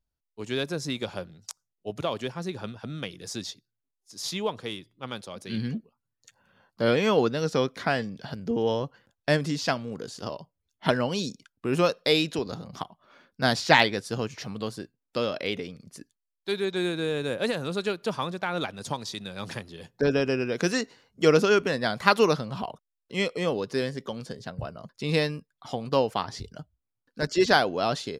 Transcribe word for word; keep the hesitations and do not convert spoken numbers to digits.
我觉得这是一个很，我不知道，我觉得它是一个很很美的事情，希望可以慢慢走到这一步了。嗯、对，因为我那个时候看很多 N F T 项目的时候，很容易，比如说 A 做得很好，那下一个之后就全部都是都有 A 的影子。对对对对对对，而且很多时候就就好像就大家都懒得创新了那种感觉。对对对对对，可是有的时候又变成这样，他做得很好，因为因为我这边是工程相关的，今天红豆发行了，那接下来我要写